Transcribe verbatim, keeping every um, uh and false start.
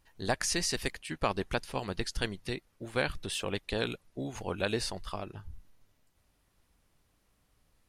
L'accès s'effectue par des plates-formes d'extrémité ouvertes sur lesquelles ouvre l'allée centrale.